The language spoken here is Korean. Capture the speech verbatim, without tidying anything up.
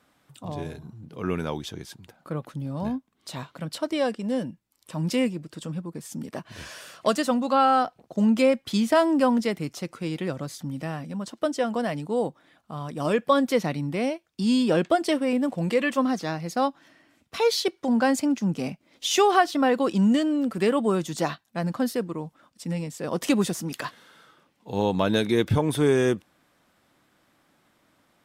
이제 어. 언론에 나오기 시작했습니다. 그렇군요. 네. 자, 그럼 첫 이야기는 경제 얘기부터 좀 해보겠습니다. 네. 어제 정부가 공개 비상경제대책회의를 열었습니다. 이게 뭐 첫 번째 한 건 아니고 어, 열 번째 자리인데 이 열 번째 회의는 공개를 좀 하자 해서 팔십 분간 생중계, 쇼하지 말고 있는 그대로 보여주자라는 컨셉으로 진행했어요. 어떻게 보셨습니까? 어, 만약에 평소에